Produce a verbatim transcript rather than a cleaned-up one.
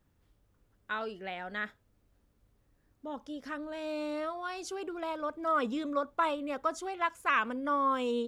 เอาอีกแล้วนะบอกกี่ครั้งแล้วให้ช่วยดูแลรถหน่อยยืมรถไปเนี่ยก็ช่วยรักษามันหน่อย